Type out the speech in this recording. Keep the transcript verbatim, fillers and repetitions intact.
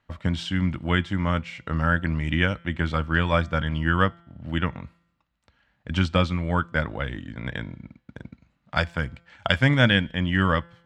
I've consumed way too much American media because I've realized that in Europe, we don't, it just doesn't work that way. And, and, and I think, I think that in, in Europe,